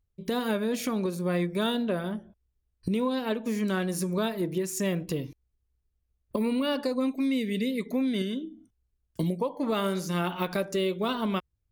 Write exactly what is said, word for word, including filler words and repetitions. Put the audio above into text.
Kaguta abeshongozi ba Uganda niwe arikujunaanizibwa eby'esente. Omu mwaka gw'enkumi ibiri ikumi omu gw'okubanza akateegwa